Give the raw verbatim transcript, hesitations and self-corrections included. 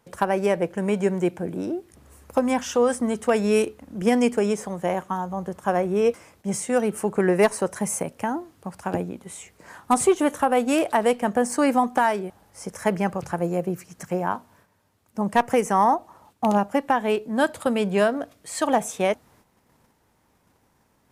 Travailler avec le médium dépoli. Première chose, nettoyer, bien nettoyer son verre hein, avant de travailler. Bien sûr, il faut que le verre soit très sec hein, pour travailler dessus. Ensuite, je vais travailler avec un pinceau éventail. C'est très bien pour travailler avec Vitrea. Donc à présent, on va préparer notre médium sur l'assiette.